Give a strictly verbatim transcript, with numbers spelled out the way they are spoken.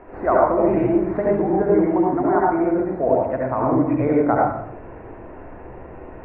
Se autogênese, sem dúvida nenhuma, não é apenas esporte, é saúde, é educação.